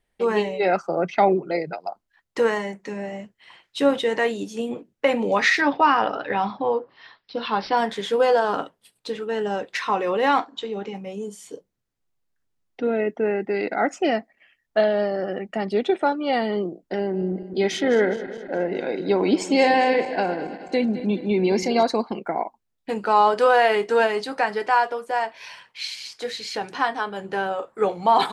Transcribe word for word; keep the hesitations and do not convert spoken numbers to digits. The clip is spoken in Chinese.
音对。乐和跳舞类的了。对对，就觉得已经被模式化了，然后就好像只是为了就是为了炒流量，就有点没意思。对对对，而且，呃，感觉这方面，嗯，也是，呃，有有一些，呃，对女女明星要求很高。很高，对对，就感觉大家都在，就是审判他们的容貌。